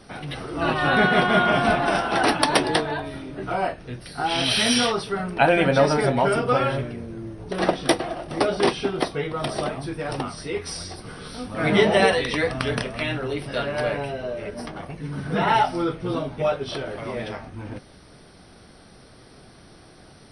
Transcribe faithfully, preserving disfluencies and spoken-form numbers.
Alright. Uh, ten dollars from I didn't even know there was a multiplayer. Donation. You guys do should have speedrun site in two thousand six. We did that at Jer Jer Japan Relief done quick. Uh, that would have put on quite the show. Yeah.